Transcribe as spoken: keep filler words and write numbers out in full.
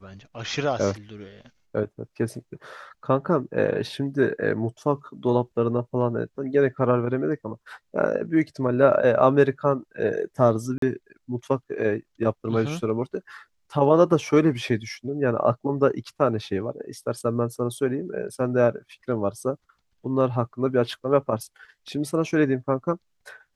bence. Aşırı Evet. asil duruyor ya. Evet, evet, kesinlikle. Kankam, e, şimdi e, mutfak dolaplarına falan e, gene karar veremedik ama e, büyük ihtimalle e, Amerikan e, tarzı bir mutfak e, Hı yaptırmayı hı. düşünüyorum orada. Tavana da şöyle bir şey düşündüm. Yani aklımda iki tane şey var. E, İstersen ben sana söyleyeyim. E, sen de eğer fikrin varsa bunlar hakkında bir açıklama yaparsın. Şimdi sana şöyle diyeyim kankam.